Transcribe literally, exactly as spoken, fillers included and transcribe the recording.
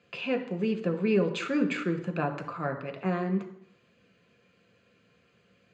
can't believe the real, true truth about the carpet, and